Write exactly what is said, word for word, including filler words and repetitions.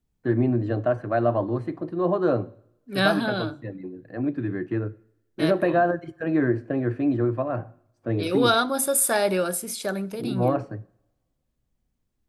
termina de jantar, você vai lavar a louça e continua rodando. Você sabe o que tá Aham. acontecendo ainda. É muito divertido. É Mesma bom. pegada de Stranger, Stranger Things, já ouviu falar? Stranger Eu Things? amo essa série, eu assisti ela inteirinha. Nossa,